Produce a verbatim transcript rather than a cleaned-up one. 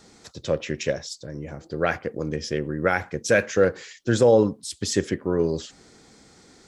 to touch your chest and you have to rack it when they say re-rack, et cetera. There's all specific rules.